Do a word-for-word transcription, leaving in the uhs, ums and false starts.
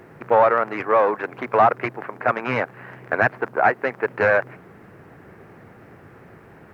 keep order on these roads and keep a lot of people from coming in. And that's the, I think that uh,